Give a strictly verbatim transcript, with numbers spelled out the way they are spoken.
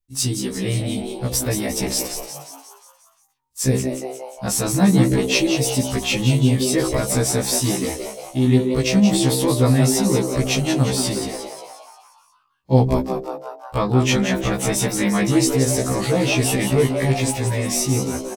явлений, обстоятельств. Цель – осознание причинности подчинения всех процессов силе, или почему все созданное силой подчинено силе. Опыт, полученный в процессе взаимодействия с окружающей средой качественная сила,